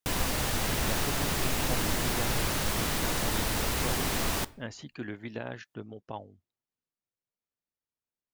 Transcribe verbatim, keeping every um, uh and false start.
ainsi que le village de Montpaon.